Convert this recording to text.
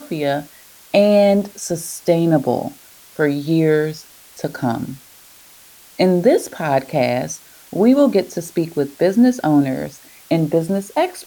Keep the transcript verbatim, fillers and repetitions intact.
and sustainable for years to come. In this podcast, we will get to speak with business owners and business experts